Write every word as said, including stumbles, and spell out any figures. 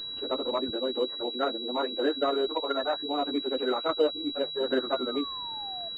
Cercată probabil de noi toți, o finală de mare interes, dar după părerea mea, Simona a trebuit să-și acele lansată, indiferent de rezultatul de mii.